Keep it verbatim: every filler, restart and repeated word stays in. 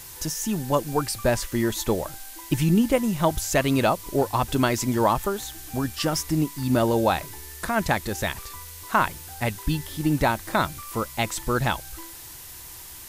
to see what works best for your store. If you need any help setting it up or optimizing your offers, we're just an email away. Contact us at hi at beak heating dot com for expert help.